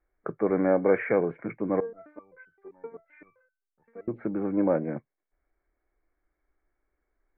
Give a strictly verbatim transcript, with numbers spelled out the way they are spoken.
которыми обращалось международное сообщество на этот счет, остаются без внимания.